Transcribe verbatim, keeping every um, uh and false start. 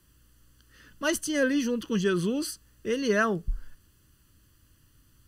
Mas tinha ali junto com Jesus Eliel.